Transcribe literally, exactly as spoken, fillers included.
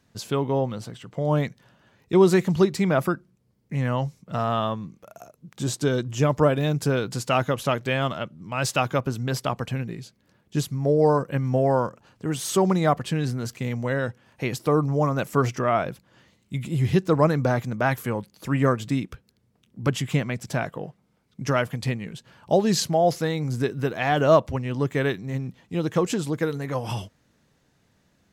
Missed field goal, missed extra point. It was a complete team effort, you know, um, just to jump right in to, to stock up, stock down. Uh, my stock up is missed opportunities. Just more and more. There was so many opportunities in this game where, hey, it's third and one on that first drive. You you hit the running back in the backfield three yards deep, but you can't make the tackle. Drive continues. All these small things that, that add up when you look at it, and, and you know the coaches look at it and they go, "Oh,